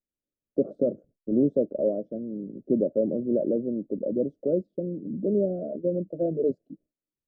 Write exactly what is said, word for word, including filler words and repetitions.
تخسر فلوسك او عشان كده، فاهم قصدي؟ لا، لازم تبقى دارس كويس عشان الدنيا زي ما انت فاهم ريسكي.